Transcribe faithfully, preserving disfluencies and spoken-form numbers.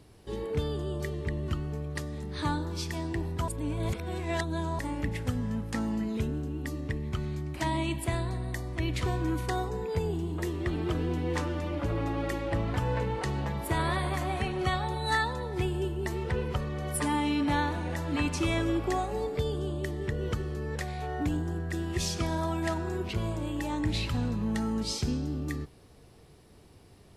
熟悉。